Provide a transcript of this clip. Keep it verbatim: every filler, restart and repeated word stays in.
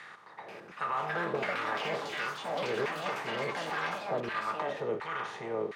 A banda, governant aquests fets, presenta finalitats com la mateixa decoració